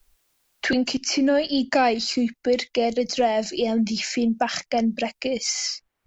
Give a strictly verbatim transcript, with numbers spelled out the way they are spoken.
Dwi'n cytuno i gau llwybr ger y dref i amddiffyn bachgen bregus.